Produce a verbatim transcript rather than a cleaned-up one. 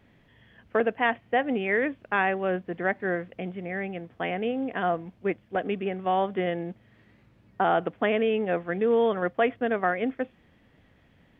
For the past seven years, I was the Director of Engineering and Planning, um, which let me be involved in uh, the planning of renewal and replacement of our infrastructure